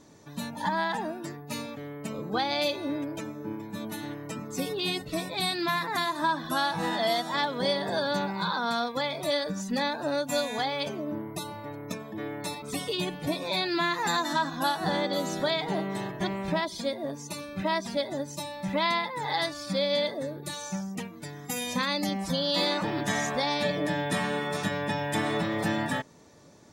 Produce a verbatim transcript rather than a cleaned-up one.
away. Deep in my heart, I will always know the way. Deep in my heart is where the precious, precious, precious Tiny Tim stay.